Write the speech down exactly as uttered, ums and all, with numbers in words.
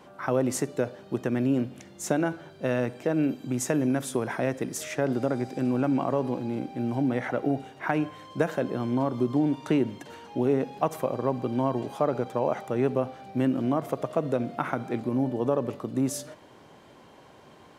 حوالي ستة وثمانين سنة، كان بيسلم نفسه لحياة الاستشهاد لدرجة أنه لما أرادوا أن هم يحرقوه حي دخل إلى النار بدون قيد، وأطفأ الرب النار وخرجت روائح طيبة من النار. فتقدم أحد الجنود وضرب القديس